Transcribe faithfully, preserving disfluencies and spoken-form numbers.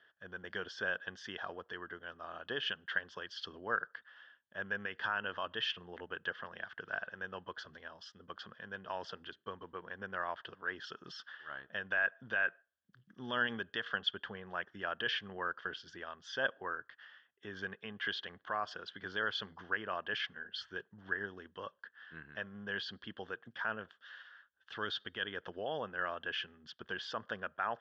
and then they go to set and see how what they were doing on the audition translates to the work. And then they kind of audition a little bit differently after that. And then they'll book something else and then book something. And then all of a sudden just boom, boom, boom. And then they're off to the races. Right. And that that learning the difference between like the audition work versus the on-set work is an interesting process, because there are some great auditioners that rarely book. Mm-hmm. And there's some people that kind of throw spaghetti at the wall in their auditions, but there's something about